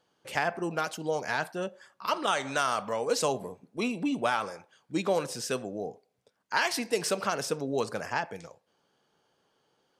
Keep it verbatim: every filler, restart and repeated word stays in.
Capitol not too long after, I'm like, nah, bro, it's over. We we wildin'. We going into civil war. I actually think some kind of civil war is gonna happen though.